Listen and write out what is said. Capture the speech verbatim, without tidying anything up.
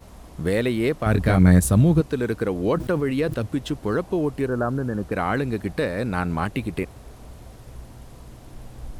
வேலையே பார்க்காம சமூகத்துல இருக்கிற ஓட்ட வழியா தப்பிச்சு பொழப்ப ஓட்டிறலாம்னு நினைக்கிற ஆளுங்க கிட்ட நான் மாட்டிக்கிட்டேன்.